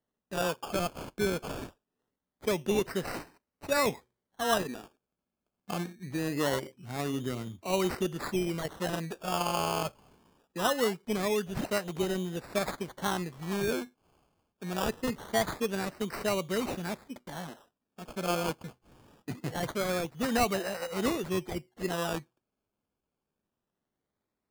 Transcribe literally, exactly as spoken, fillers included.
Uh, uh, uh, so, Beatrice. So, how are you? I'm doing great. How are you doing? Always good to see you, my friend. Uh, yeah, we're, you know, we're just starting to get into the festive time of year. And when I think festive and I think celebration, I think that. That's what I like to, that's what I like to do. No, but uh, it is. It, it, you know, I,